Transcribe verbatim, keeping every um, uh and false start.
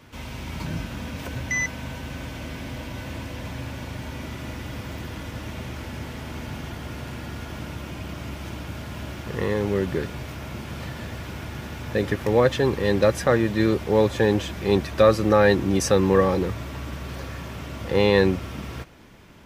And we're good. Thank you for watching, and that's how you do oil change in two thousand nine Nissan Murano. And